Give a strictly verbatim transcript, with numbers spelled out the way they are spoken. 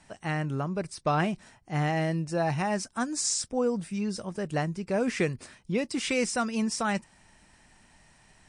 and Lambertsbaai, and uh, has unspoiled views of the Atlantic Ocean. Here to share some insight